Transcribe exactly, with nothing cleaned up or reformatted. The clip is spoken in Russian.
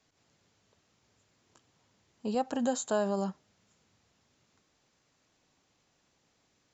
я предоставила